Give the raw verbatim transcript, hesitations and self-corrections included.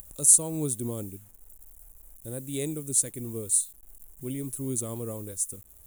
A song was demanded, and at the end of the second verse, William threw his arm around Esther.